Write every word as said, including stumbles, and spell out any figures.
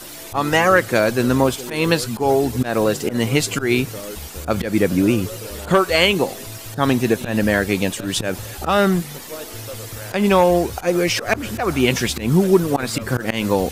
America than the most famous gold medalist in the history of W W E, Kurt Angle, coming to defend America against Rusev. Um, and you know, I wish I mean, that would be interesting. Who wouldn't want to see Kurt Angle